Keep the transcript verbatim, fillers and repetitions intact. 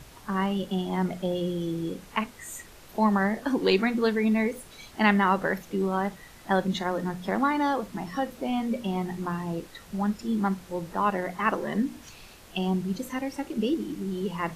I am a ex-former labor and delivery nurse, and I'm now a birth doula. I live in Charlotte, North Carolina with my husband and my twenty-month-old daughter, Adeline, and we just had our second baby. We had